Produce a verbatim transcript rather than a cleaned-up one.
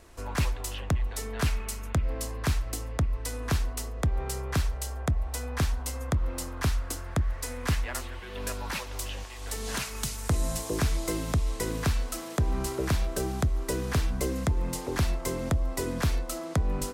Походу уже никогда. Я разлюблю тебя, походу уже никогда.